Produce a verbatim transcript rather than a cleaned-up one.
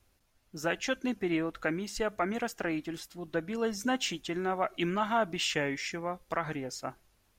За отчетный период Комиссия по миростроительству добилась значительного и многообещающего прогресса.